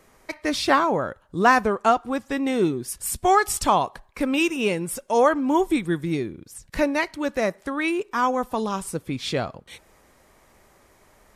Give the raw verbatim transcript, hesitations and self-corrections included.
Take the shower, lather up with the news, sports talk, comedians, or movie reviews. Connect with that three-hour philosophy show.